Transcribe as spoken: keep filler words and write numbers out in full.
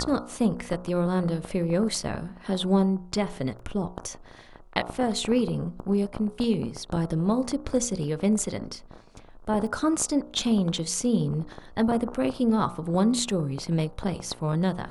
Do not think that the Orlando Furioso has one definite plot. At first reading, we are confused by the multiplicity of incident, by the constant change of scene, and by the breaking off of one story to make place for another.